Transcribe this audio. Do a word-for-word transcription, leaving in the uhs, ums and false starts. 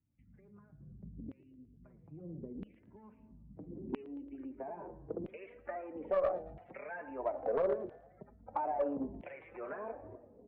Sistema de impresión de discos que utilizará esta emisora Radio Barcelona para impresionar